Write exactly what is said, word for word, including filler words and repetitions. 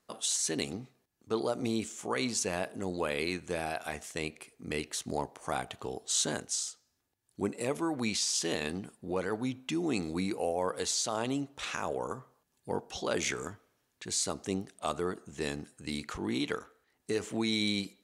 sinning, but let me phrase that in a way that I think makes more practical sense. Whenever we sin, what are we doing? We are assigning power or pleasure to something other than the Creator. If we